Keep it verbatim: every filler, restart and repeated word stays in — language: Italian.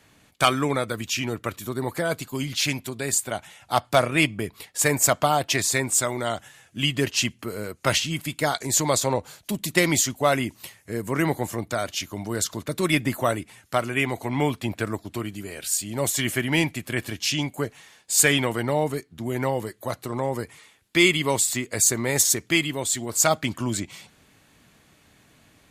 tallona da vicino il Partito Democratico, il centrodestra apparrebbe senza pace, senza una leadership eh, pacifica. Insomma, sono tutti temi sui quali eh, vorremmo confrontarci con voi ascoltatori e dei quali parleremo con molti interlocutori diversi. I nostri riferimenti tre tre cinque sei nove nove due nove quattro nove per i vostri sms, per i vostri WhatsApp, inclusi